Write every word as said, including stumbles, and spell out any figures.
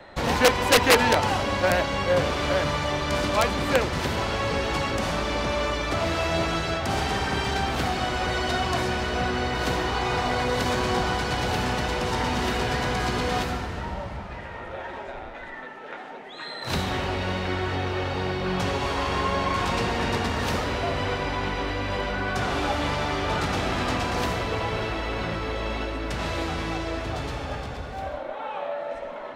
do jeito que você queria. É, é, é. Faz o seu.